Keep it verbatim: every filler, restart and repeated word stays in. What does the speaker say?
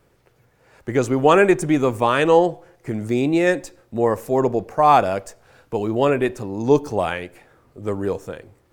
Because we wanted it to be the vinyl, convenient, more affordable product, but we wanted it to look like the real thing.